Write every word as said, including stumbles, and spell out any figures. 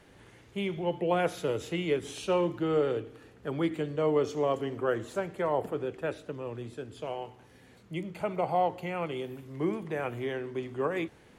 He will bless us. He is so good, and we can know His loving grace. Thank you all for the testimonies and song. You can come to Hall County and move down here and be great.